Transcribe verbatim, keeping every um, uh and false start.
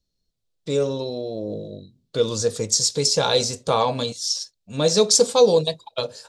pelo, pelos efeitos especiais e tal, mas, mas é o que você falou, né, cara?